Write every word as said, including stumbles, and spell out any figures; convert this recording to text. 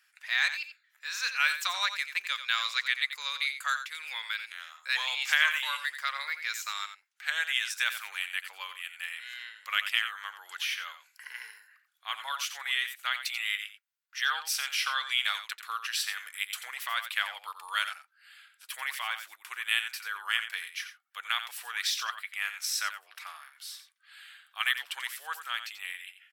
Patty? Is it? It's all I can think of now is like a Nickelodeon cartoon woman yeah. that well, he's Patty, performing Cunnilingus on. Patty is definitely a Nickelodeon name, mm, but I can't remember which show. On March twenty-eighth, nineteen eighty, Gerald sent Charlene out to purchase him a twenty-five caliber Beretta. The twenty-five would put an end to their rampage, but not before they struck again several times. On April twenty-fourth, nineteen eighty,